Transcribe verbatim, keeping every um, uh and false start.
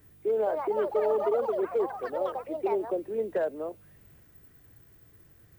Tiene, una, tiene como un integrante que es esto, ¿no? Que tiene un control interno